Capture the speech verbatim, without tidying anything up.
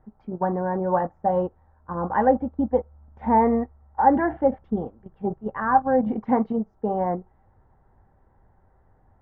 to when they're on your website. Um, I like to keep it ten, under fifteen, because the average attention span